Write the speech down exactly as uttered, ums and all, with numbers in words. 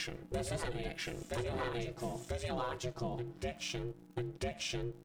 This is an addiction. Physiological, physiological addiction, addiction.